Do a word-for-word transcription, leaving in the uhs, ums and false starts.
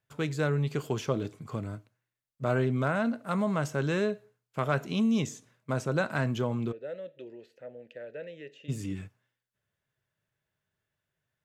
بگذرونی که خوشحالت میکنن. برای من اما مسئله فقط این نیست، مسئله انجام دادن و درست تموم کردن یه چیزیه.